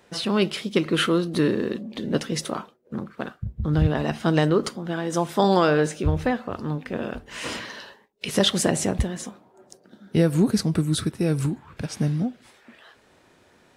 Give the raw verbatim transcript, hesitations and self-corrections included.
écrit quelque chose de, de notre histoire. Donc voilà, on arrive à la fin de la nôtre, on verra les enfants euh, ce qu'ils vont faire, quoi. Donc euh, et ça, je trouve ça assez intéressant. Et à vous, qu'est-ce qu'on peut vous souhaiter à vous personnellement ?